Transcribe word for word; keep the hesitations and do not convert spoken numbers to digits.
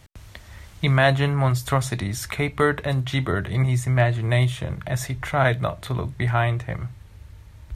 Imagined monstrosities capered and gibbered in his imagination as he tried not to look behind him.